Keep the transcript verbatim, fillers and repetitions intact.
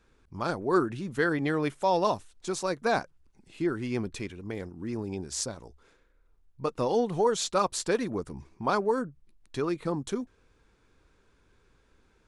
My word, he'd very nearly fall off, just like that. Here he imitated a man reeling in his saddle. But the old horse stopped steady with him, my word, till he come to.